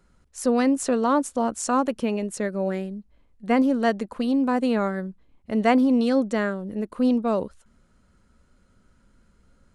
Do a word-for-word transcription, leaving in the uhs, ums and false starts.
So when Sir Launcelot saw the king and Sir Gawain, then he led the queen by the arm, and then he kneeled down, and the queen both.